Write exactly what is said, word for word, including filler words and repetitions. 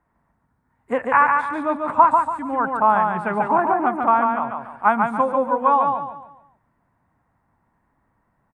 It actually will cost you more time. You say, well, I don't have time now. I'm so overwhelmed.